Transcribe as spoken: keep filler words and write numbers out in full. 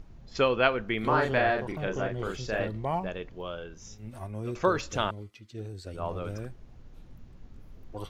So that would be my bad because I first said that it was the first time, although it's